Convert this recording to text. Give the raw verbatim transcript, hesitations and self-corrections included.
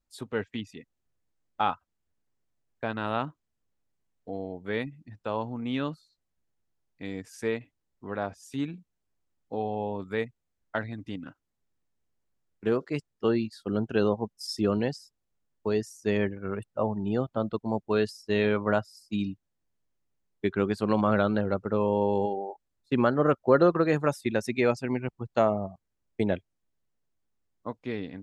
Superficie. A, Canadá. O B, Estados Unidos. eh, C, Brasil. O D, Argentina. Creo que estoy solo entre dos opciones. Puede ser Estados Unidos, tanto como puede ser Brasil, que creo que son los más grandes, ¿verdad? Pero si mal no recuerdo, creo que es Brasil, así que va a ser mi respuesta final. Ok,